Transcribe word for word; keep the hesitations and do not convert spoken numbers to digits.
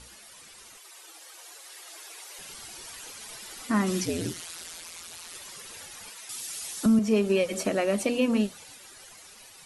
हाँ जी। मुझे भी अच्छा लगा, चलिए मिल